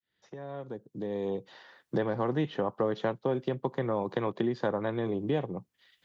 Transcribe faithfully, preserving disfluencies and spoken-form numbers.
de, de, de, mejor dicho, aprovechar todo el tiempo que no, que no utilizaron en el invierno.